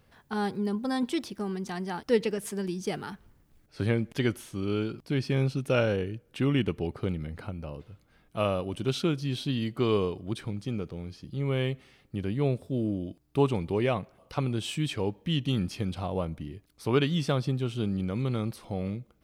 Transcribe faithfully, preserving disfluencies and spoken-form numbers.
呃，你能不能具体跟我们讲讲对这个词的理解吗？首先这个词最先是在 Julie 的博客里面看到的。呃，我觉得设计是一个无穷尽的东西，因为你的用户多种多样，他们的需求必定千差万别。所谓的意向性就是你能不能从